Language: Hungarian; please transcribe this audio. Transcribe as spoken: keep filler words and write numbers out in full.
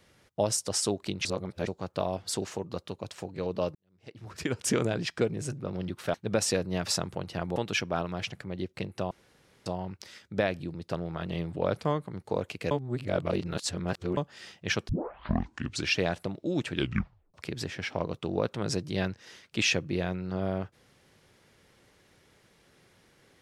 azt a szókincs, azokat a szófordulatokat fogja odaadni egy multinacionális környezetben mondjuk fel. De beszélt nyelv szempontjából fontosabb állomás nekem egyébként a a belgiumi tanulmányaim voltak, amikor kikerülve egy nagy szömmetről, és ott képzésre jártam úgy, hogy egy képzéses hallgató voltam. Ez egy ilyen kisebb ilyen